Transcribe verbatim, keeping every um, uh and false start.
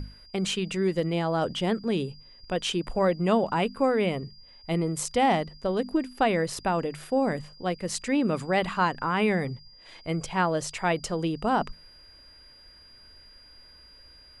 And she drew the nail out gently, but she poured no ichor in, and instead the liquid fire spouted forth like a stream of red-hot iron, and Talus tried to leap up,